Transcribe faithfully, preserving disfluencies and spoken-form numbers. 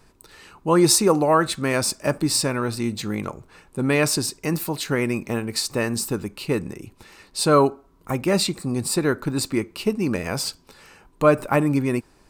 Well, you see a large mass epicenter is the adrenal. The mass is infiltrating and it extends to the kidney. So I guess you can consider, could this be a kidney mass? But I didn't give you any